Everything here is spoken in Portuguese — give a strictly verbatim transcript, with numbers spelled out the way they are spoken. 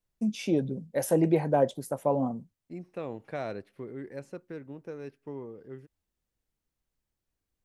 sentido essa liberdade que você está falando? Então, cara, tipo, eu- essa pergunta, ela é, tipo, eu